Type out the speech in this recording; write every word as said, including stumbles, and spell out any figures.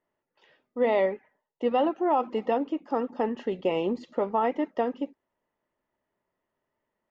Rare, developer of the Donkey Kong Country games, provided Donkey